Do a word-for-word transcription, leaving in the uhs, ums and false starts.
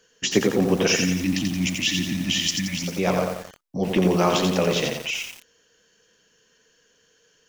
biblioteca computacional d'introduir específicament de sistemes de diàleg multimodals intel·ligents.